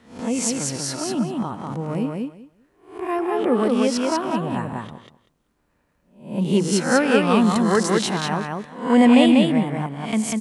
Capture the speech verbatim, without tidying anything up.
Ice for a swing, hot boy. I wonder what he is crying about. And he was hurrying on towards the child when a maiden ran up and